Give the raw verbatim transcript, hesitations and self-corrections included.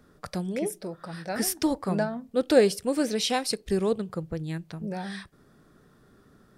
к тому... К истокам, да? К истокам. Да. Ну, то есть мы возвращаемся к природным компонентам. Да.